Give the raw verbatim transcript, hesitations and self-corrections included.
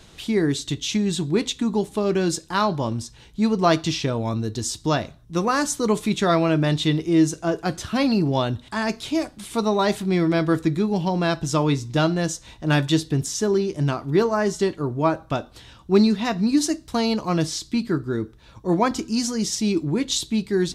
peers to choose which Google Photos albums you would like to show on the display. The last little feature I want to mention is a, a tiny one. I can't for the life of me remember if the Google Home app has always done this and I've just been silly and not realized it or what, but when you have music playing on a speaker group or want to easily see which speakers